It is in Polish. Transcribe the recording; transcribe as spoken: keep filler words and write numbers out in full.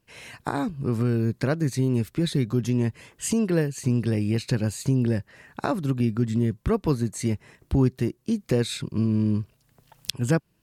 A w, tradycyjnie w pierwszej godzinie single, single i jeszcze raz single, a w drugiej godzinie propozycje, płyty i też mm, zap-